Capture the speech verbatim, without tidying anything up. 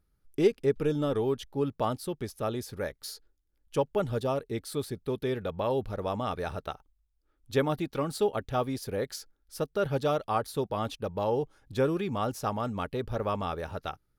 એક એપ્રિલના રોજ કુલ પાંચસો પિસ્તાલીસ રેક્સ, ચોપ્પન હજાર એકસો સિત્તોતેર ડબ્બાઓ ભરવામાં આવ્યા હતા, જેમાંથી ત્રણસો અઠ્ઠાવીસ રેક્સ, સત્તર હજાર આઠસો પાંચ ડબ્બાઓ જરૂરી માલસામાન માટે ભરવામાં આવ્યા હતા.